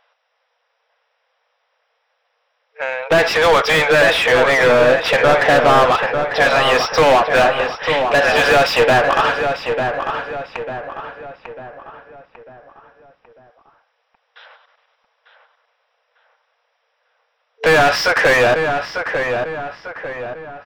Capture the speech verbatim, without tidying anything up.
嗯，但其实我最近在学那个前端开发嘛，就是也是做网站，但是就是要写代码，就是要写代码，就是要写代码，就是要写代码，就是要写代码，就是要写代码。对啊，是可以啊，对啊，是可以啊，对啊，是可以啊，对啊。